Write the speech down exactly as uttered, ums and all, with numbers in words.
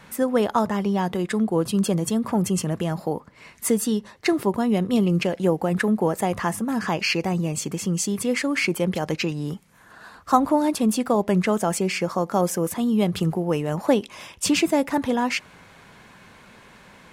兹为澳大利亚对中国军舰的监控进行了辩护。此际，政府官员面临着有关中国在塔斯曼海实弹演习的信息接收时间表的质疑。航空安全机构本周早些时候告诉参议院评估委员会，其实在堪培拉